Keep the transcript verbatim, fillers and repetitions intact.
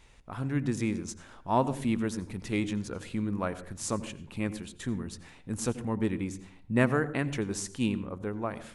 A hundred diseases, all the fevers and contagions of human life, consumption, cancers, tumors, and such morbidities, never enter the scheme of their life.